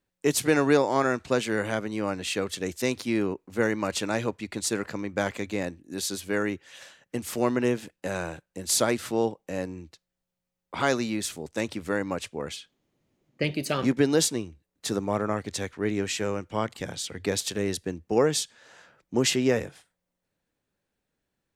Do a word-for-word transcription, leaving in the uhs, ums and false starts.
It's been a real honor and pleasure having you on the show today. Thank you very much, and I hope you consider coming back again. This is very informative, uh, insightful, and highly useful. Thank you very much, Boris. Thank you, Tom. You've been listening to the Modern Architect radio show and podcast. Our guest today has been Boris Mushayev.